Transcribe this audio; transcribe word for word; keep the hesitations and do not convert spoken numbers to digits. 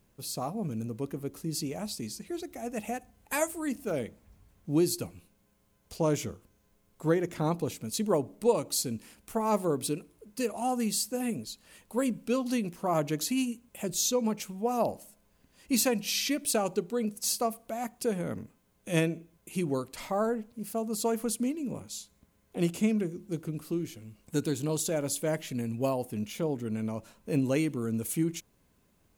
of Solomon in the book of Ecclesiastes. Here's a guy that had everything: wisdom, pleasure, great accomplishments. He wrote books and Proverbs and did all these things. Great building projects. He had so much wealth. He sent ships out to bring stuff back to him. And he worked hard. He felt his life was meaningless. And he came to the conclusion that there's no satisfaction in wealth and children and in labor in the future.